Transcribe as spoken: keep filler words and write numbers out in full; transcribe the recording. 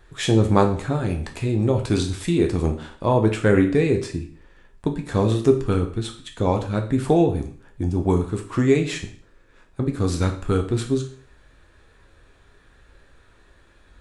The destruction of mankind came not as the fiat of an arbitrary deity, but because of the purpose which God had before him in the work of creation, and because that purpose was